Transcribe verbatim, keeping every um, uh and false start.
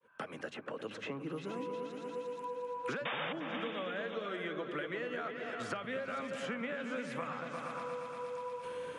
Pamiętacie potop z Księgi Rodzaju? Rzekł Bóg do Noego i jego plemienia: zawieram przymierze z was.